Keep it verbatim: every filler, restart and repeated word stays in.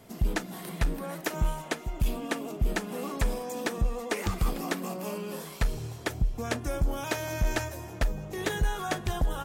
Aguantez-moi.